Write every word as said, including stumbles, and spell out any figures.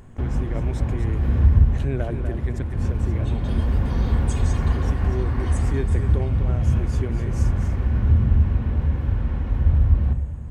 pues digamos que la inteligencia artificial sí ganó. Sí, sí detectó más lesiones